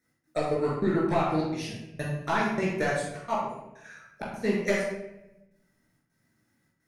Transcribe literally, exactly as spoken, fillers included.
of the recruiter population. And I think that's a problem. I think if